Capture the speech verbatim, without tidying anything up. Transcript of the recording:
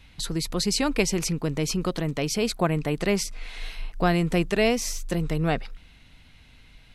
su disposición, que es el cincuenta y cinco treinta y seis cuarenta y tres cuarenta y tres treinta y nueve.